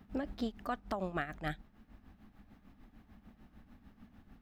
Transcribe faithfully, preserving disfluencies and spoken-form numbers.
เมื่อกี้ก็ตรงมาร์กนะ